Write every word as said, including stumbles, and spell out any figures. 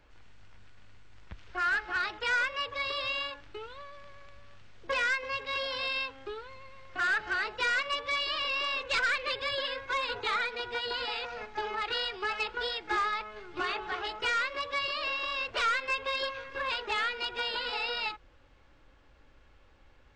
हाँ हाँ जान गए जान गए हाँ हाँ जान गए जान गए पहचान गए तुम्हारे मन की बात मैं पहचान गए जान गए पहचान गए।